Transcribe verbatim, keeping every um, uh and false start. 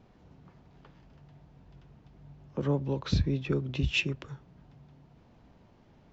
роблокс видео где чипы